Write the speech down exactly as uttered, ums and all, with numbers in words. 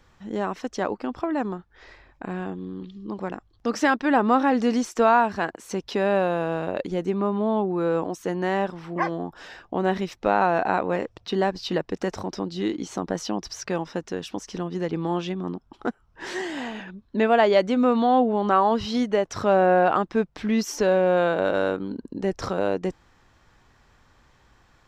Il y a, en fait, il n'y a aucun problème. Euh, donc voilà. Donc c'est un peu la morale de l'histoire, c'est que euh, il y a des moments où euh, on s'énerve, où on n'arrive pas à... Ah ouais, tu l'as, tu l'as peut-être entendu, il s'impatiente parce qu'en fait, je pense qu'il a envie d'aller manger maintenant. Mais voilà, il y a des moments où on a envie d'être euh, un peu plus... Euh, d'être, euh, d'être